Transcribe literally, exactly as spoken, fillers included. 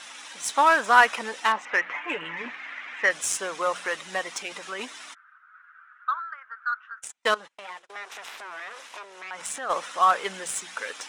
As far as I can ascertain, said Sir Wilfrid meditatively, only the Duchess Delahaye and myself are in the secret.